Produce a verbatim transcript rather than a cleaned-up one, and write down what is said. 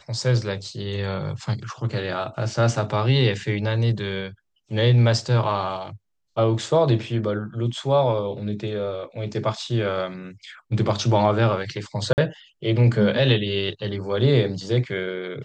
française là qui est, euh, enfin, je crois qu'elle est à Assas à Paris et elle fait une année de, une année de master à, à Oxford. Et puis bah, l'autre soir, euh, on était, euh, on était parti, euh, on était parti boire un verre avec les Français. Et donc euh, elle, elle est, elle est voilée. Et elle me disait que